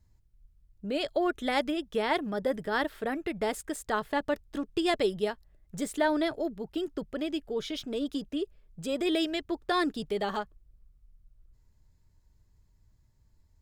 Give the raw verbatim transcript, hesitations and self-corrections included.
में होटलै दे गैर मददगार फ्रंट डैस्क स्टाफै पर त्रुट्टियै पेई गेआ जिसलै उ'नें ओह् बुकिंग तुप्पने दी कोशश नेईं कीती जेह्दे लेई में भुगतान कीते दा हा।